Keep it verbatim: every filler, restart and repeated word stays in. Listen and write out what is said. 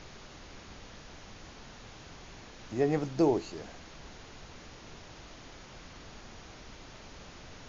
я не в духе